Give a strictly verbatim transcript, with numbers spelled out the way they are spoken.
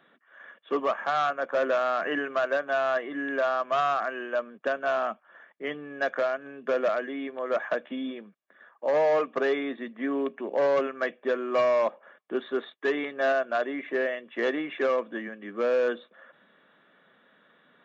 سبحانك لا علم لنا إلا ما علمتنا إنك أنت العليم الحكيم. All praise is due to Almighty Allah, the sustainer, nourisher and cherisher of the universe.